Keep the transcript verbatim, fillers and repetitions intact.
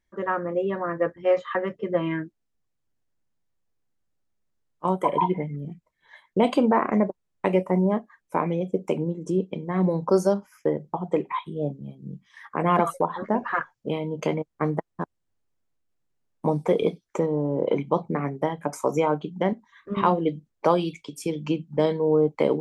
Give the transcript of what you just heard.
العملية ما عجبهاش حاجة كده يعني. اه تقريبا يعني. لكن بقى انا بقى حاجة تانية في عمليات التجميل دي انها منقذة في بعض الاحيان يعني. انا اعرف عندك واحدة حق. يعني كانت عندها منطقة آه، البطن عندها كانت فظيعة جدا. مم. حاولت دايت كتير جدا وت-